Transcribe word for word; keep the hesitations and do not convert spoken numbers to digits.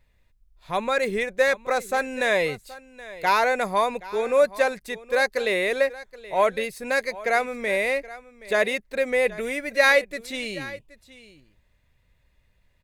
हमर हृदय प्रसन्न अछि कारण हम कोनो चलचित्रक लेल ऑडिशनक क्रममे चरित्रमे डूबि जाइत छी।